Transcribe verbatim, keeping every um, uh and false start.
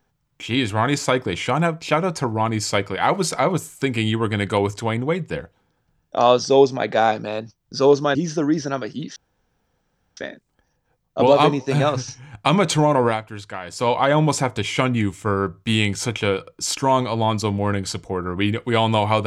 Jeez, Ronnie Cycli. Shout out, shout out to Ronnie Cycli. I was I was thinking you were going to go with Dwayne Wade there. Oh, Zoe's my guy, man. Zoe's my. He's the reason I'm a Heat fan. Above well, anything else. I'm a Toronto Raptors guy, so I almost have to shun you for being such a strong Alonzo Mourning supporter. We we all know how